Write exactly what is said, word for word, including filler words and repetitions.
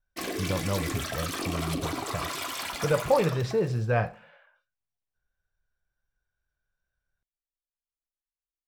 You don't know what his was. You don't know what to But the point of this is, is that